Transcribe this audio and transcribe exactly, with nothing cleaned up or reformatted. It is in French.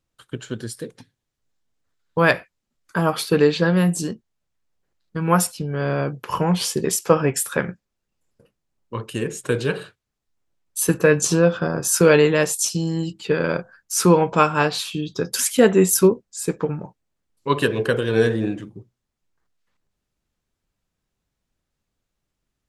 que tu veux tester. Ouais, alors je te l'ai jamais dit, mais moi, ce qui me branche, c'est les sports extrêmes. Ok, c'est-à-dire? C'est-à-dire euh, saut à l'élastique, euh, saut en parachute, tout ce qui a des sauts, c'est pour moi. Ok, donc adrénaline du coup.